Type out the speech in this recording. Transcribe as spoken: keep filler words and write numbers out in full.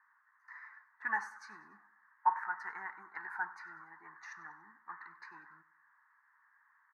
Dynastie opferte er in Elephantine den Chnum und in Theben